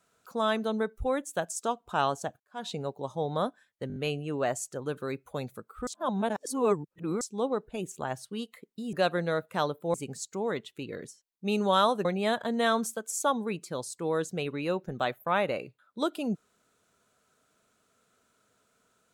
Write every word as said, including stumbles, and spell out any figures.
climbed on reports that stockpiles at Cushing, Oklahoma, the main U S delivery point for crude, slower pace last week, the governor of California's storage fears. Meanwhile, the California announced that some retail stores may reopen by Friday. Looking